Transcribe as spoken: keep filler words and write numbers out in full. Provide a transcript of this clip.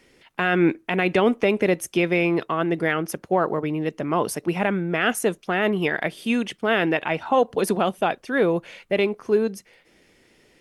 Um, and I don't think that it's giving on the ground support where we need it the most. Like we had a massive plan here, a huge plan that I hope was well thought through that includes